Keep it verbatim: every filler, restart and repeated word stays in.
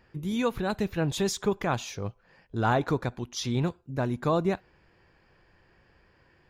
Dio frate Francesco Cascio, laico cappuccino da Licodia.